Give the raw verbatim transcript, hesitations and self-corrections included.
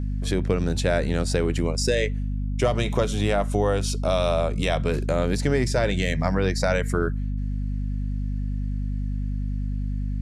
So put them in the chat, you know, say what you want to say. Drop any questions you have for us. Uh, yeah, but uh, it's going to be an exciting game. I'm really excited for